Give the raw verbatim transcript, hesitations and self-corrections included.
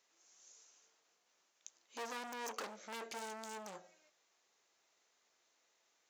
иван ургант на пианино